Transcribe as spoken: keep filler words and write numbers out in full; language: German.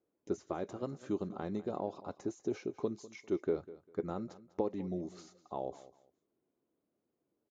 Des Weiteren führen einige auch artistische Kunststücke, genannt Body Moves, auf.